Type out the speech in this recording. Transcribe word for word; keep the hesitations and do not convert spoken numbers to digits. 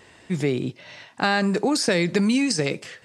movie. And also the music